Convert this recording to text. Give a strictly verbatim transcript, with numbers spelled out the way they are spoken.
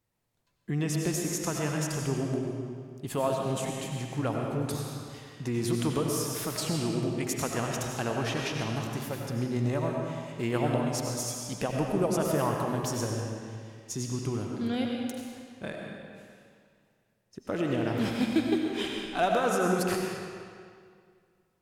Une espèce extraterrestre de robots. Il faudra ensuite du coup la rencontre des Autobots, faction de robots extraterrestres à la recherche d'un artefact millénaire et errant dans l'espace. Ils perdent beaucoup leurs affaires hein, quand même ces, ces zigotos là. Ouais. Ouais. C'est pas génial. Hein. À la base, le script...